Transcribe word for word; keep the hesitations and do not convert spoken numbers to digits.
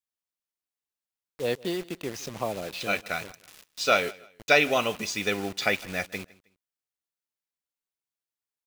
Yeah, if you, if you give us some highlights. Yeah. Okay. So, day one, obviously, they were all taking their thing.